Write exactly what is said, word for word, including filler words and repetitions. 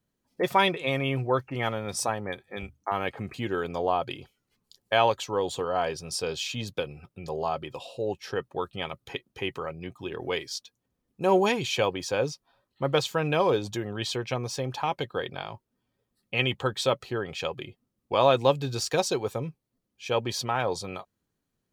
They find Annie working on an assignment in, on a computer in the lobby. Alex rolls her eyes and says she's been in the lobby the whole trip working on a pa- paper on nuclear waste. No way, Shelby says. My best friend Noah is doing research on the same topic right now. Annie perks up hearing Shelby. Well, I'd love to discuss it with him. Shelby smiles and